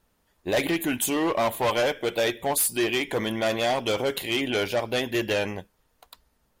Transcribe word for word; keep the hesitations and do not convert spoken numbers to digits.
L'agriculture en forêt peut être considérée comme une manière de recréer le jardin d'Éden.